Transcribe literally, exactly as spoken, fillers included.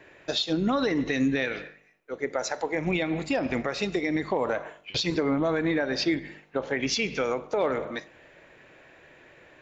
no de entender lo que pasa, porque es muy angustiante. Un paciente que mejora, yo siento que me va a venir a decir, lo felicito, doctor, me